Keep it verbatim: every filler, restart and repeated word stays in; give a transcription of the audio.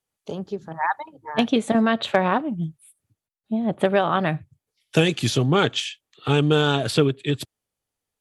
Thank you for having us. Thank you so much for having us. Yeah, it's a real honor. Thank you so much. I'm uh, so it, it's